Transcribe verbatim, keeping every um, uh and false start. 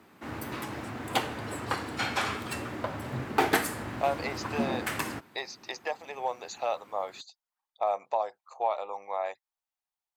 Um, it's the it's it's definitely the one that's hurt the most, um, by quite a long way.